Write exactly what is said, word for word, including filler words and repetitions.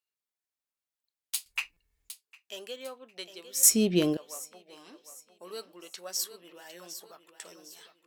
Engeri obudde gye busiibye nga bwa bbugumu olw'eggulo tewasuubirwayo nkuba kutonnya.